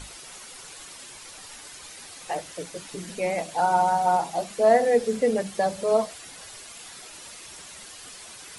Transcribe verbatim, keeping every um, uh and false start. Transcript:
अच्छा तो ठीक है। आ, अगर जैसे मतलब